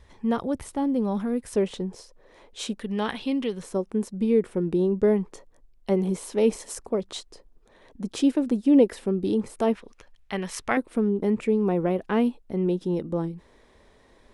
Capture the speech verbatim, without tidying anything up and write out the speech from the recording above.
Notwithstanding all her exertions, she could not hinder the Sultan's beard from being burnt, and his face scorched, the chief of the eunuchs from being stifled, and a spark from entering my right eye and making it blind.